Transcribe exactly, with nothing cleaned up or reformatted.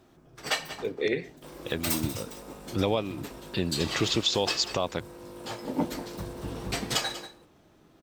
الايه اللي هو الانتروسيف ثوتس بتاعتك.